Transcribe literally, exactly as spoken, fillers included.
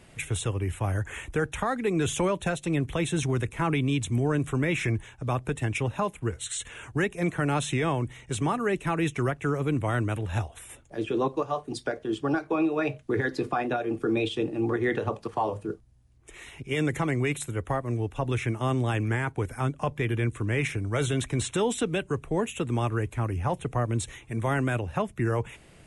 facility fire. They're targeting the soil testing in places where the county needs more information about potential health risks. Rick Encarnacion is Monterey County's Director of Environmental Health. As your local health inspectors, we're not going away. We're here to find out information, and we're here to help to follow through. In the coming weeks, the department will publish an online map with un- updated information. Residents can still submit reports to the Monterey County Health Department's Environmental Health Bureau.